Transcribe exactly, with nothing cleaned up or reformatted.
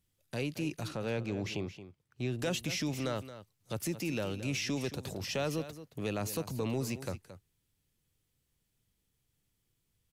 הייתי אחרי הגירושים. הרגשתי שוב נער. רציתי להרגיש שוב את התחושה הזאת ולעסוק במוזיקה.